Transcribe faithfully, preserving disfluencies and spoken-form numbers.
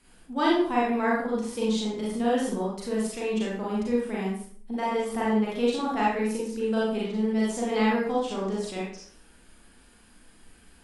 One quite remarkable distinction is noticeable to a stranger going through France, and that is that an occasional factory seems to be located in the midst of an agricultural district.